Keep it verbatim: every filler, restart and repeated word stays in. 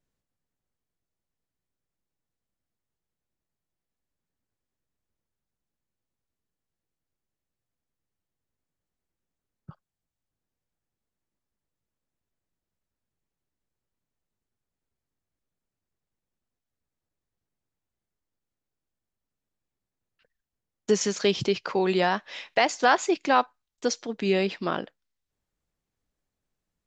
Das ist richtig cool, ja. Weißt was? Ich glaube, das probiere ich mal.